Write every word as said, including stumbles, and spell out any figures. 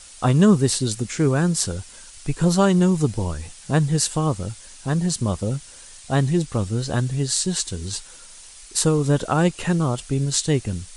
I know this is the true answer, because I know the boy, and his father, and his mother, and his brothers, and his sisters, so that I cannot be mistaken.